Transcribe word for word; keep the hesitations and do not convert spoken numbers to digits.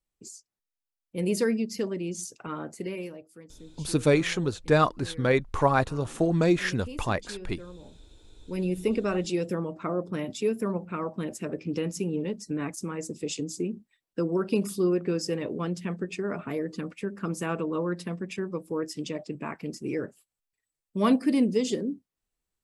And these are utilities uh, today, like for instance... Observation was doubtless made prior to the formation of Pikes Peak. When you think about a geothermal power plant, geothermal power plants have a condensing unit to maximize efficiency. The working fluid goes in at one temperature, a higher temperature, comes out a lower temperature before it's injected back into the earth. One could envision